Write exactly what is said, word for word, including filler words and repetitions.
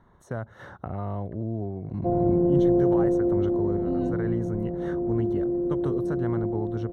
у інших девайсах, там вже коли зарелізані вони є. Тобто це для мене було дуже